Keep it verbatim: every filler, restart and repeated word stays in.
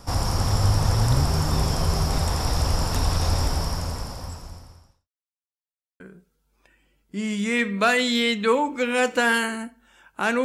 Il est baillé d'au gratin.